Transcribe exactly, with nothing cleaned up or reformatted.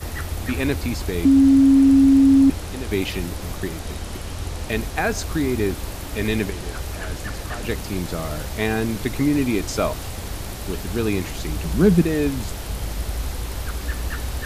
the N F T space, innovation and creativity. And as creative and innovative as these project teams are, and the community itself, with really interesting derivatives,